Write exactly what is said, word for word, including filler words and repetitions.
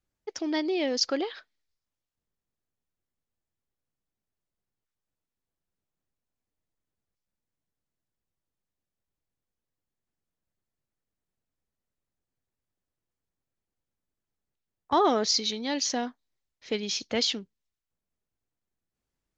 Ton année euh, scolaire? Oh, c'est génial ça. Félicitations.